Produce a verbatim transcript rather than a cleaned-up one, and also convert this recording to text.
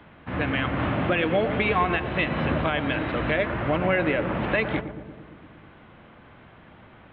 Then, ma'am. But it won't be on that fence in five minutes, okay? One way or the other. Thank you.